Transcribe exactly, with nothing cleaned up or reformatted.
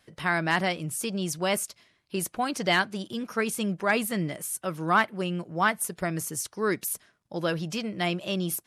At Parramatta in Sydney's West, he's pointed out the increasing brazenness of right-wing white supremacist groups, although he didn't name any specific